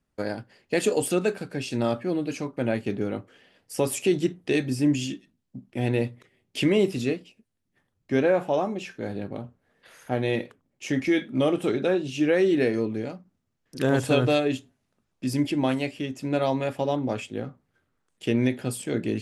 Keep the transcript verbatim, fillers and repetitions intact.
ya. Gerçi o sırada Kakashi ne yapıyor onu da çok merak ediyorum. Sasuke gitti. Bizim J- yani kime yetecek? Göreve falan mı çıkıyor acaba? Hani çünkü Naruto'yu da Jiraiya ile yolluyor. O Evet, evet. sırada bizimki manyak eğitimler almaya falan başlıyor. Kendini kasıyor,